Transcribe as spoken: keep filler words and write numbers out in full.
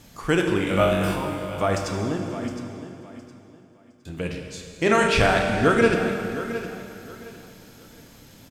critically about the advice to limit and veggies. In our chat, you're gonna